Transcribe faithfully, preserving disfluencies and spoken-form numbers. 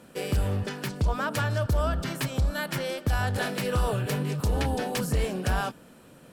Koma pano poti sina teka tandirole ndikuze nga